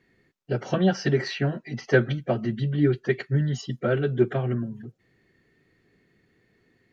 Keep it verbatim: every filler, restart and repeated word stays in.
La première sélection est établie par des bibliothèques municipales de par le monde.